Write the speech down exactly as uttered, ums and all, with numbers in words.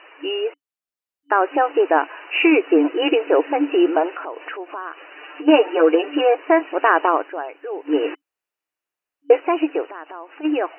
于到消息的市井一零九分局门口出发，沿友邻街三福大道转入野三十九大道飞越